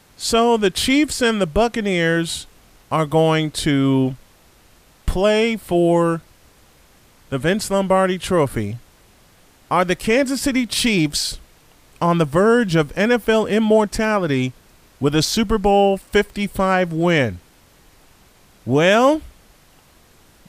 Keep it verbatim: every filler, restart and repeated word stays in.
So the Chiefs and the Buccaneers are going to play for the Vince Lombardi Trophy. Are the Kansas City Chiefs on the verge of N F L immortality with a Super Bowl fifty-five win? Well,